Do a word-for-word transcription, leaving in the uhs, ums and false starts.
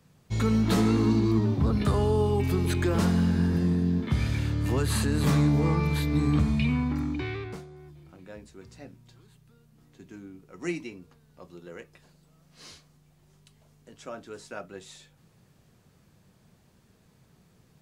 Into an open sky, voices we once knew. I'm going to attempt to do a reading of the lyric and trying to establish